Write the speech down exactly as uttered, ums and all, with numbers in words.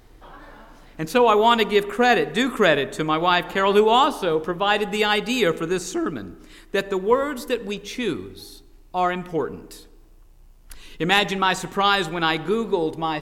And so I want to give credit, due credit to my wife Carol, who also provided the idea for this sermon, that the words that we choose are important. Imagine my surprise when I Googled my